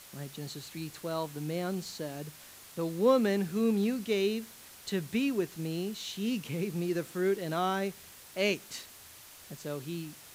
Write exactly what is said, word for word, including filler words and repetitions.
Right? Genesis three twelve, the man said, the woman whom you gave to be with me, she gave me the fruit and I ate. And so he